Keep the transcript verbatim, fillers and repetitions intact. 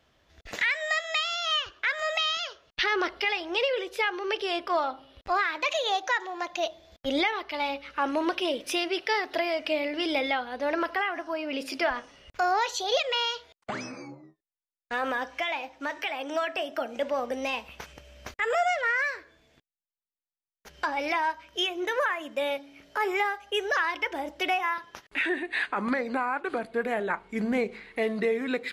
ആ മക്കളെ ഇങ്ങനെ വിളിച്ച അമ്മൂമ്മ കേക്കോ? ഓ അതൊക്കെ കേക്കോ അമ്മൂമ്മക്ക്? ഇല്ല മക്കളെ, അമ്മൂമ്മക്ക് ചെവിക്ക് അത്ര കേൾവില്ലല്ലോ, അതുകൊണ്ട് മക്കളെ അവിടെ പോയി വിളിച്ചിട്ട് വാ. ഓ ശരി അമ്മേ. ആ മക്കളെ മക്കളെ എങ്ങോട്ടേ കൊണ്ടുപോകുന്നേ? അമ്മൂമ്മ വാ. അല്ല എന്തുവാ ഇത്? അല്ല ഇന്ന് ആരുടെ ബർത്ത്ഡേയാ? അമ്മ ഇന്ന് ആരുടെ ബർത്ത്ഡേ അല്ല, ഇന്നേ എന്റെയും ലക്ഷ്മി